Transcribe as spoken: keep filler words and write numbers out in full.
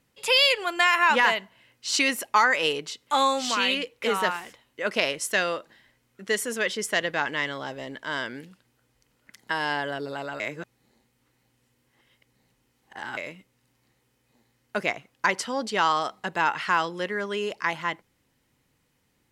eighteen when that happened. Yeah, she was our age. Oh my she God. Is a, okay, so this is what she said about nine eleven. Um, uh, la, la, la, la, okay. Okay. Okay, I told y'all about how literally I had